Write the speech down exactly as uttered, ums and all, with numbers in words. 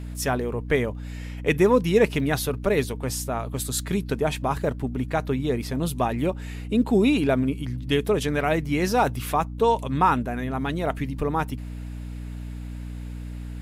europeo. E devo dire che mi ha sorpreso questa, questo scritto di Ashbacher pubblicato ieri, se non sbaglio, in cui la, il direttore generale di E S A di fatto manda nella maniera più diplomatica